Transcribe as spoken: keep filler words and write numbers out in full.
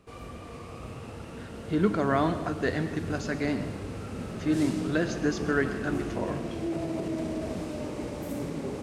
He looked around at the empty plaza again, feeling less desperate than before.